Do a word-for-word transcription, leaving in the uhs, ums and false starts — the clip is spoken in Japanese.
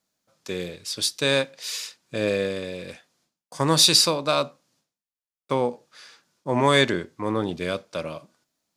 て、そして、えー、この思想だと思えるものに出会ったら